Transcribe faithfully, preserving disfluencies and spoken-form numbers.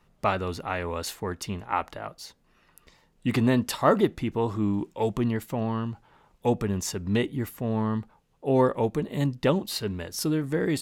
by those i O S fourteen opt-outs. You can then target people who open your form, open and submit your form, or open and don't submit. So there are various